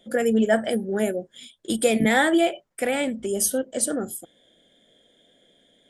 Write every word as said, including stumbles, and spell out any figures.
credibilidad en juego y que nadie crea en ti, eso, eso no es fácil.